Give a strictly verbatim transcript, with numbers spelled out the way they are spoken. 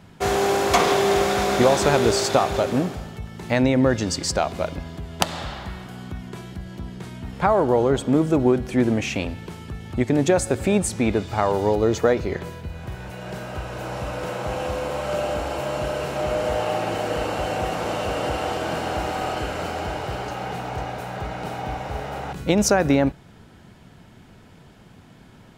You also have the stop button and the emergency stop button. Power rollers move the wood through the machine. You can adjust the feed speed of the power rollers right here. Inside the